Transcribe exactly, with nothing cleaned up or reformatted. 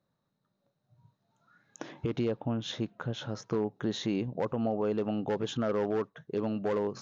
এটি এখন শিক্ষা, স্বাস্থ্য, কৃষি, অটোমোবাইল এবং গবেষণা, রোবট এবং বড়